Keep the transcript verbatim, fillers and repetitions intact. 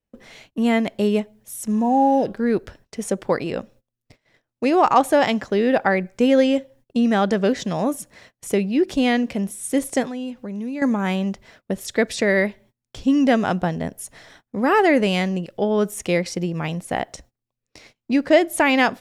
and a small group to support you. We will also include our daily email devotionals so you can consistently renew your mind with scripture, kingdom abundance, rather than the old scarcity mindset. You could sign up